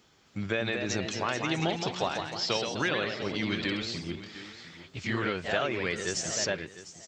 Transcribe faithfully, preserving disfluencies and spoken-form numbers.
then it is implied that you multiply. So really, what you would do is you would, if you were to evaluate this and set it